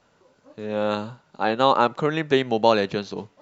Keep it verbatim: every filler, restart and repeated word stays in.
yeah I now I'm currently playing Mobile Legends though